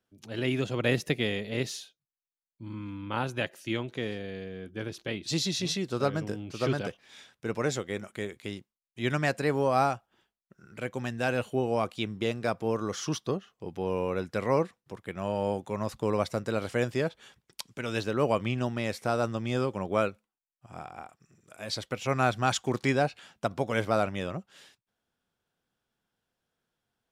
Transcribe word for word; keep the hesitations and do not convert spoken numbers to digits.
he leído sobre este que es más de acción que Dead Space. Sí, sí, sí, sí, totalmente, totalmente. Shooter. Pero por eso, que, no, que, que yo no me atrevo a recomendar el juego a quien venga por los sustos o por el terror, porque no conozco lo bastante las referencias, pero desde luego a mí no me está dando miedo, con lo cual a, a esas personas más curtidas tampoco les va a dar miedo, ¿no?